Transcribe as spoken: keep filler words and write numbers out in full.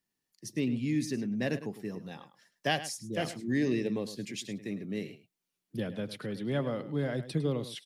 It's being used in the medical field now. That's yeah. that's really the most interesting thing to me. Yeah, that's crazy. We have a we I took a little